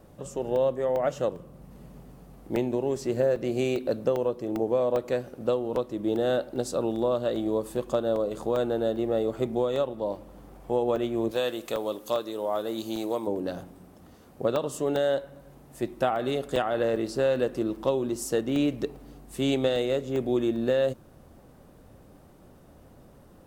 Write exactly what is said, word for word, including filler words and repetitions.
الدرس الرابع عشر من دروس هذه الدورة المباركة، دورة بناء. نسأل الله أن يوفقنا وإخواننا لما يحب ويرضى، هو ولي ذلك والقادر عليه ومولاه. ودرسنا في التعليق على رسالة القول السديد فيما يجب لله